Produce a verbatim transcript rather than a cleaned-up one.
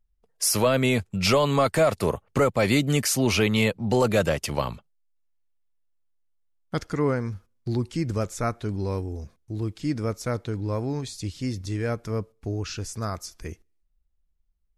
С вами Джон МакАртур, проповедник служения «Благодать вам». Откроем Луки двадцатую главу. Луки двадцатую главу, стихи с девятого по шестнадцатый.